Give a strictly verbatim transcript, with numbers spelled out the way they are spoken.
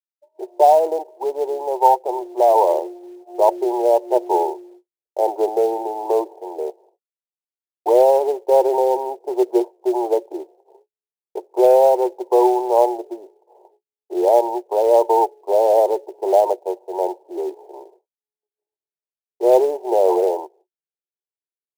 the silent withering of autumn flowers, dropping their petals and remaining motionless. Where is there an end to the drifting wreckage, the prayer of the bone on the beach, the unprayable prayer of the calamitous annunciation? There is no end.